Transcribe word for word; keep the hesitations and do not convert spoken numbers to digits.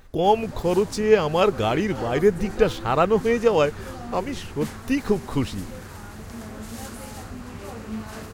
কম খরচে আমার গাড়ির বাইরের দিকটা সারানো হয়ে যাওয়ায় আমি সত্যিই খুব খুশি।